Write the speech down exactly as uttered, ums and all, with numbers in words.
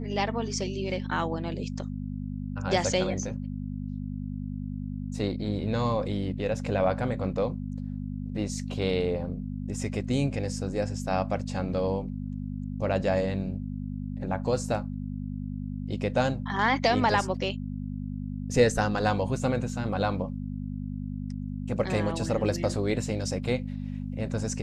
el árbol y soy libre. Ah, bueno, listo. Ajá, Ya sé, ya sé. exactamente. Sí, y no, y vieras que la vaca me contó, dice que, dice que Tin, que en estos días estaba parchando por allá en, en la costa, y que tan, Ah, estaba y en entonces, Malambo, ¿qué? sí, estaba en Malambo, justamente estaba en Malambo, que porque hay Ah, muchos bueno, árboles para bueno. subirse y no sé qué, entonces